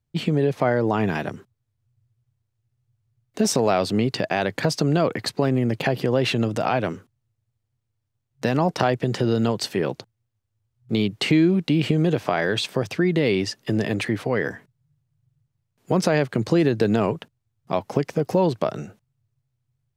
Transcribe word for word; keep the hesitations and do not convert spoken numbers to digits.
dehumidifier line item. This allows me to add a custom note explaining the calculation of the item. Then I'll type into the notes field. Need two dehumidifiers for three days in the entry foyer. Once I have completed the note, I'll click the Close button.